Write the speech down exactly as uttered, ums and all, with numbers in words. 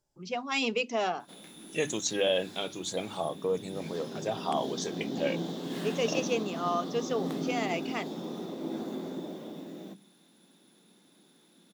我们先欢迎 Victor。谢谢主持人，呃，主持人好，各位听众朋友，大家好，我是 Victor。Victor， 谢谢你哦。就是我们现在来看